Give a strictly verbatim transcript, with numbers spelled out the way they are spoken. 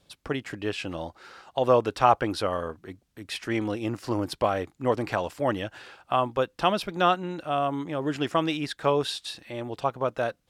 It's pretty traditional, although the toppings are e- extremely influenced by Northern California. Um, but Thomas McNaughton, um, you know, originally from the East Coast, and we'll talk about that